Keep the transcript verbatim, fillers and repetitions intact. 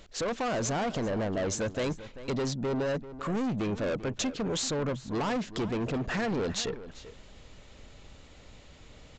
So far as I can analyze the thing, it has been a craving for a particular sort of life-giving companionship.